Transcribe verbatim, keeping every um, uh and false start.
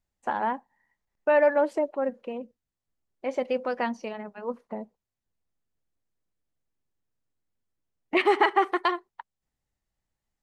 pasada, pero no sé por qué. Ese tipo de canciones me gustan.